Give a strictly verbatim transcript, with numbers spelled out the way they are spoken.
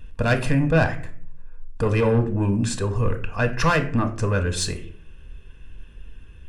But I came back, though the old wound still hurt. I tried not to let her see.